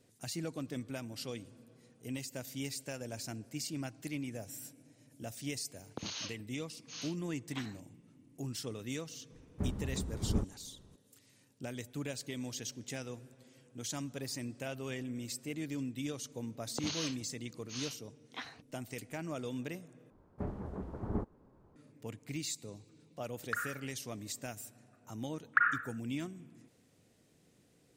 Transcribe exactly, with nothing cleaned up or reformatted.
Así lo contemplamos hoy, en esta fiesta de la Santísima Trinidad, la fiesta del Dios uno y trino, un solo Dios y tres personas. Las lecturas que hemos escuchado nos han presentado el misterio de un Dios compasivo y misericordioso, tan cercano al hombre, por Cristo, para ofrecerle su amistad, amor y comunión,